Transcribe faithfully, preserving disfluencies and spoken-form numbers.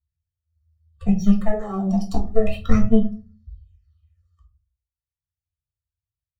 Какие каналы доступны бесплатно?